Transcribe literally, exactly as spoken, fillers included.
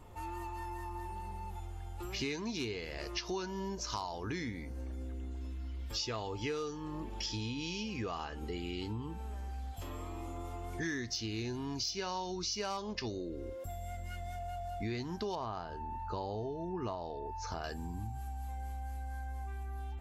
平野春草绿，小鹰啼远林。日晴潇湘渚，云断狗篓岑。